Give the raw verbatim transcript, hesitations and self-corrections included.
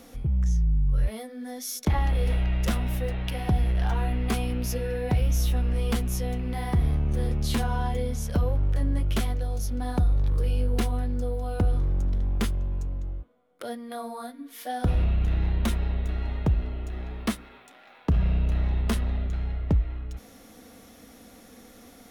We're in the static, don't forget our names erased from the internet. The chart is open, the candles melt. We warned the world, but no one felt.